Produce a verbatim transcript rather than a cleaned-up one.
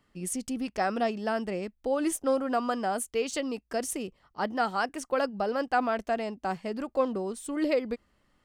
CCTV. Camera ಇಲ್ಲಾಂದ್ರೆ ಪೊಲೀಸ್ನೋರು ನಮ್ಮನ್ನ ಸ್ಟೇಷನ್ನಿಗ್ ಕರ್ಸಿ ಅದ್ನ ಹಾಕಿಸ್ಕೊಳಕ್ ಬಲ್ವಂತ ಮಾಡ್ತಾರೆ ಅಂತ ಹೆದ್ರುಕೊಂಡು ಸುಳ್ಳ್ ಹೇಳ್ಬಿಟ್